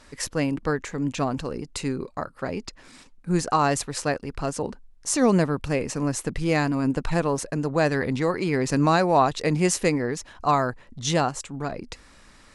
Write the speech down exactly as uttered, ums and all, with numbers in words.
explained Bertram jauntily to Arkwright, whose eyes were slightly puzzled. "Cyril never plays unless the piano and the pedals and the weather and your ears and my watch and his fingers are just right."